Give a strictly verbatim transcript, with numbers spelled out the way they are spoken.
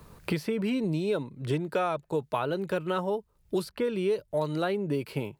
किसी भी नियम जिनका आपको पालन करना हो, उसके लिए ऑनलाइन देखें।